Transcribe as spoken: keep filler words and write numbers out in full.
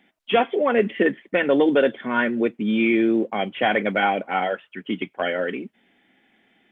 Just wanted to spend a little bit of time with you um, chatting about our strategic priorities.